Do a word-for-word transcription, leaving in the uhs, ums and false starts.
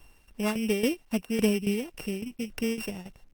One day, a good idea came into his head.